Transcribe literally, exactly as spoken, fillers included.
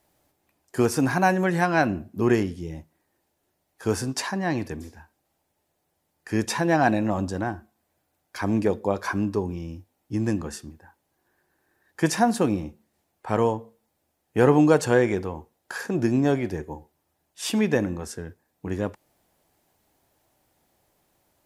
그것은 하나님을 향한 노래이기에 그것은 찬양이 됩니다. 그 찬양 안에는 언제나 감격과 감동이 있는 것입니다. 그 찬송이 바로 여러분과 저에게도 큰 능력이 되고 힘이 되는 것을 우리가